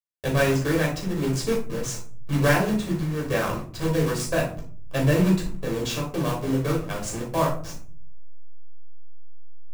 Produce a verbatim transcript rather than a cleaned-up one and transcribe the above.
and by his great activity and swiftness, he ran the two deer down till they were spent, and then he took them and shut them up in the goat-house in the forest.